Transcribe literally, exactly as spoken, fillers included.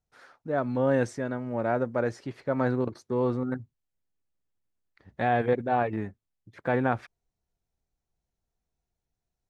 É a mãe, assim, a namorada, parece que fica mais gostoso, né? É, é verdade. Ficar ali na